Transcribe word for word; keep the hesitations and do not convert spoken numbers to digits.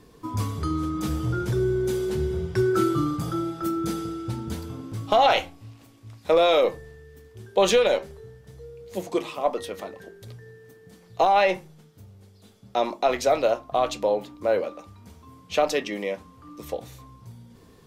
Hi. Hello. Buongiorno. For good habits we find it. I am Alexander Archibald Merriweather, Shante Junior the fourth.